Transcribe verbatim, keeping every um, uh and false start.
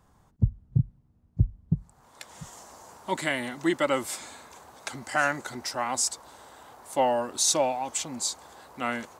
Okay, a wee bit of compare and contrast for saw options. Now,